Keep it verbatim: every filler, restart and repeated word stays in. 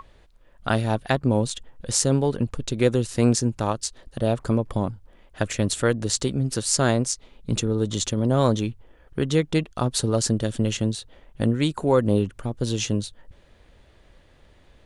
I have, at most, assembled and put together things and thoughts that I have come upon, have transferred the statements of science into religious terminology, rejected obsolescent definitions, and re-coordinated propositions